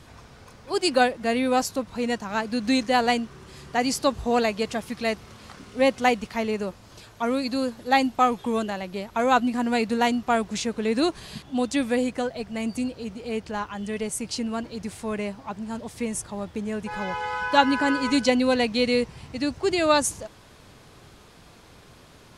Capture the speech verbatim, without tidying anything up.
उदी गाड़ी वा स्टॉप होइना थाका इदु दुईटा लाइन तादि स्टॉप हो लागे ट्रैफिक लाइट रेड लाइट दिखाई ले दो और इदु लाइन पार करो ना लगे और आपनी खानवा इदु लाइन पार कुशे को ले दो motor vehicle act nineteen eighty eight La under the section one eighty four दे आपनी खान ऑफेंस खावा पेनल दिखाओ तो आपनी खान इदु जेन्युइन लगे इदु कुदे वास